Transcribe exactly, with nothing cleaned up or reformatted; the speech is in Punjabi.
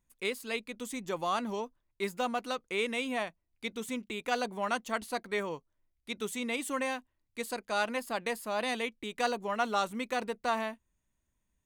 ਇਸ ਲਈ ਕਿ ਤੁਸੀਂ ਜਵਾਨ ਹੋ ਇਸ ਦਾ ਮਤਲਬ ਇਹ ਨਹੀਂ ਹੈ ਕਿ ਤੁਸੀਂ ਟੀਕਾ ਲਗਵਾਉਣਾ ਛੱਡ ਸਕਦੇ ਹੋ। ਕੀ ਤੁਸੀਂ ਨਹੀਂ ਸੁਣਿਆ ਕਿ ਸਰਕਾਰ ਨੇ ਸਾਡੇ ਸਾਰਿਆਂ ਲਈ ਟੀਕਾ ਲਗਵਾਉਣਾ ਲਾਜ਼ਮੀ ਕਰ ਦਿੱਤਾ ਹੈ?